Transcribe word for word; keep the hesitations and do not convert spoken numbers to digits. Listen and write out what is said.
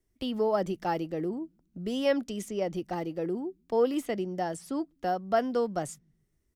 to ಅಧಿಕಾರಿಗಳು, BMTC ಅಧಿಕಾರಿಗಳು, ಪೊಲೀಸರಿಂದ ಸೂಕ್ತ ಬಂದೋಬಸ್ತ್